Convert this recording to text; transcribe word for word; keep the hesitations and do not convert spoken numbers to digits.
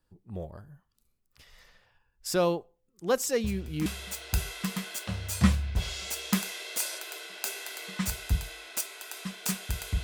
more. So let's say you you